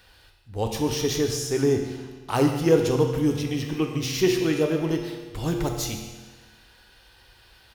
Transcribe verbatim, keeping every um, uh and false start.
বছর শেষের সেলে আইকিয়ার জনপ্রিয় জিনিসগুলো নিঃশেষ হয়ে যাবে বলে ভয় পাচ্ছি।